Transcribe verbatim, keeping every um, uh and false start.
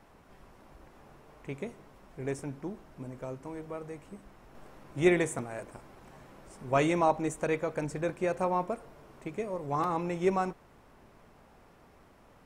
ठीक है। Relation to मैं निकालता हूं, एक बार देखिए, ये रिलेशन आया था, वाई एम आपने इस तरह का कंसिडर किया था वहां पर, ठीक है। और वहां हमने ये मान